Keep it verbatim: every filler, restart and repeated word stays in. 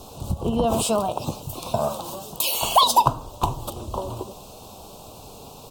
If you ever show it.